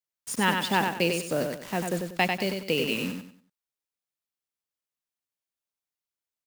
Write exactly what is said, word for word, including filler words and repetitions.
Snapchat, Facebook has affected dating.